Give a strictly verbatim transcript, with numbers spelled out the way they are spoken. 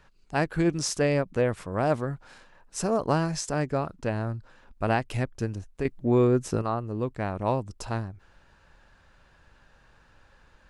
I couldn't stay up there forever, so at last I got down, but I kept in the thick woods and on the lookout all the time.